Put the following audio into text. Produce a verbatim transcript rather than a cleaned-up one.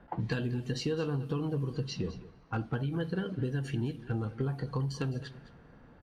Delimitació de l'entorn de protecció. El perímetre ve definit en el pla que consta en l'exposició.